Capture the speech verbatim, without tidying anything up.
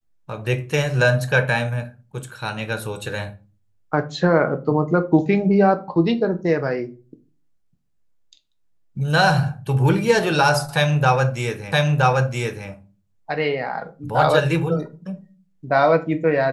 अब देखते हैं, लंच का टाइम है, कुछ खाने का सोच रहे हैं। अच्छा, तो मतलब कुकिंग भी आप खुद ही करते हैं भाई? ना, तू भूल गया जो लास्ट टाइम दावत दिए थे टाइम दावत दिए थे। अरे यार, बहुत दावत जल्दी की भूल तो गया। दावत की तो याद